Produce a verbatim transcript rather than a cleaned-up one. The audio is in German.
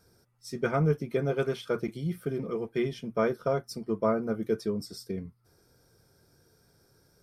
Sie behandelt die generelle Strategie für den europäischen Beitrag zum globalen Navigationssystem.